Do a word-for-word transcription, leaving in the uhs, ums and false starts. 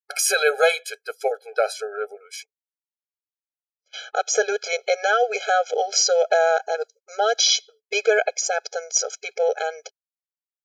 accelerated the fourth industrial revolution. Absolutely. And now we have also a, a much bigger acceptance of people and